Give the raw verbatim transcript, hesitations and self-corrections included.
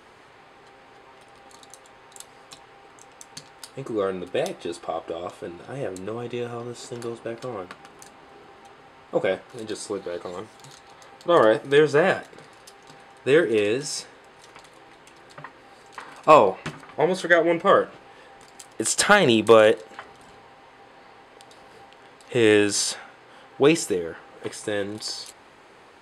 Ankle guard in the back just popped off, and I have no idea how this thing goes back on. Okay, it just slid back on. Alright, there's that. There is... Oh, almost forgot one part. It's tiny, but his waist there extends